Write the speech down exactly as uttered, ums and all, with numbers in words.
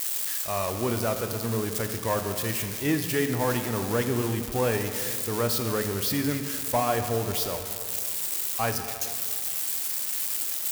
Uh, Wood is out. That doesn't really affect the guard rotation. Is Jaden Hardy going to regularly play the rest of the regular season? Buy, hold, or sell? Isaac.